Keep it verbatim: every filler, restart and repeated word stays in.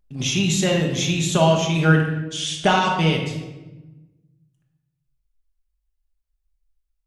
And she said, she saw, she heard, stop it.